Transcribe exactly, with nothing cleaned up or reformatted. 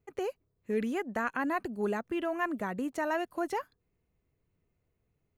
ᱛᱮ ᱦᱟᱹᱲᱭᱟᱹᱨ ᱫᱟᱜ ᱟᱱᱟᱴ ᱜᱳᱞᱟᱯᱤ ᱨᱚᱝᱟᱱ ᱜᱟᱹᱰᱤᱭ ᱪᱟᱞᱟᱣᱮ ᱠᱷᱚᱡᱟ ?